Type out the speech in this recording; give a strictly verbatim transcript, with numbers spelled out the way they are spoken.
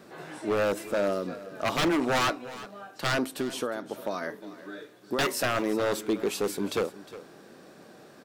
with um, a one hundred watt times two share amplifier. Great sounding little speaker system too.